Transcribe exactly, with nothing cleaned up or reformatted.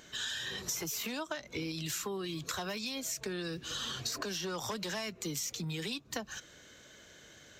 C'est sûr, et il faut y travailler. Ce que, ce que je regrette et ce qui m'irrite,